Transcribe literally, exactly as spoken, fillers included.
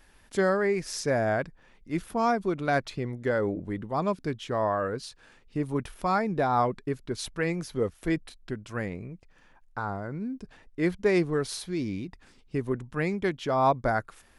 Jerry said if I would let him go with one of the jars, he would find out if the springs were fit to drink, and if they were sweet, he would bring the jar back